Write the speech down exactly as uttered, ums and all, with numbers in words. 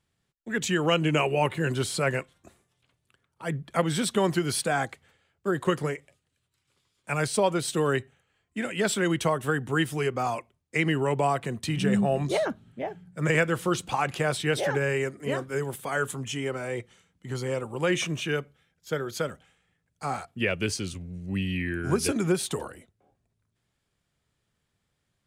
We'll get to your run, do not walk here in just a second. I, I was just going through the stack very quickly, and I saw this story. You know, yesterday we talked very briefly about Amy Robach and T J Holmes. Yeah, yeah. And they had their first podcast yesterday, yeah. and you yeah. know, they were fired from G M A because they had a relationship, et cetera, et cetera. Uh, yeah, this is weird. Listen to this story.